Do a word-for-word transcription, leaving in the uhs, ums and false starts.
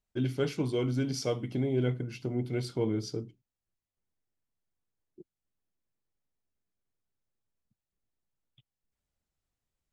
Ele fecha os olhos e ele sabe que nem ele acredita muito nesse rolê, sabe?